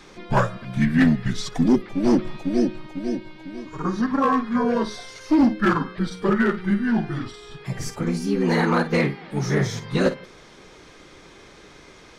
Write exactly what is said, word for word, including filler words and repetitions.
Подивилбис клуб, клуб, клуб, клуб, клуб. Разыграем для вас супер пистолет Девилбис. Эксклюзивная модель уже ждет.